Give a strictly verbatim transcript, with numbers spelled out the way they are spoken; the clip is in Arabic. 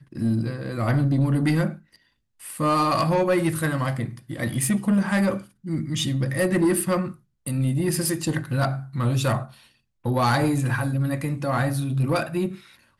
العميل بيمر بيها، فهو بقى يجي يتخانق معاك انت، يعني يسيب كل حاجة، مش يبقى قادر يفهم ان دي سياسة شركة، لا ملوش دعوة، هو عايز الحل منك انت وعايزه دلوقتي،